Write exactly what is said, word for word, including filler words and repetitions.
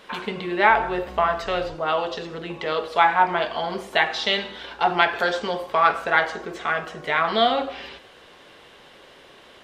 You can do that with Fonto as well, which is really dope. So I have my own section of my personal fonts that I took the time to download.